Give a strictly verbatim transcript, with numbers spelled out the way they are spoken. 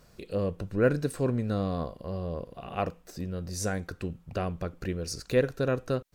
популярните форми на а, арт и на дизайн, като давам пак пример с character арта,